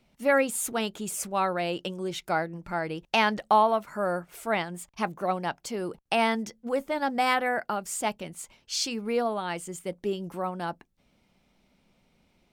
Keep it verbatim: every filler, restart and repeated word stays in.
very swanky soiree English garden party, and all of her friends have grown up too. And within a matter of seconds, she realizes that being grown up